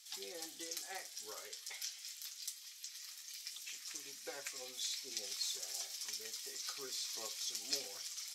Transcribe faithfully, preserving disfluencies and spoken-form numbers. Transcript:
skin didn't act right. Put it back on the skin side and let that crisp up some more.